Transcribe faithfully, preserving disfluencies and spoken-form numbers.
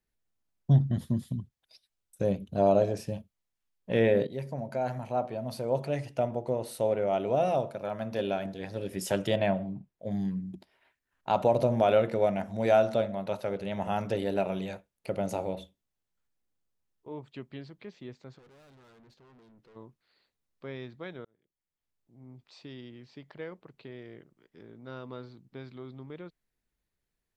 Sí, la verdad que sí. Eh, y es como cada vez más rápida. No sé, ¿vos crees que está un poco sobrevaluada o que realmente la inteligencia artificial tiene un, un aporta un valor que, bueno, es muy alto en contraste a lo que teníamos antes y es la realidad? ¿Qué pensás vos? Uf, yo pienso que sí está sobrevalorado en este momento. Pues bueno, mm, sí, sí creo porque eh, nada más ves los números.